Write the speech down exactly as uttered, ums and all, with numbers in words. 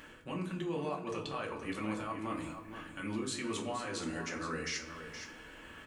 One can do a lot with a title, even without money, and Lucy was wise in her generation.